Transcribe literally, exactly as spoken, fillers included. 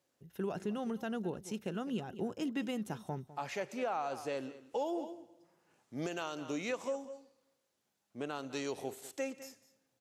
Filwaqt li numru ta' negozji kellhom jagħlqu il-bibien tagħhom. Għax qed jagħżel hu min għandu jieħu, min għandu jieħu ftit